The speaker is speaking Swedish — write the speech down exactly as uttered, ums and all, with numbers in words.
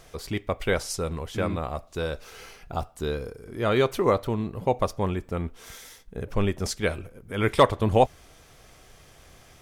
slippa pressen och känna mm. att, att ja, jag tror att hon hoppas på en liten, på en liten skräll. Eller det är klart att hon hoppas.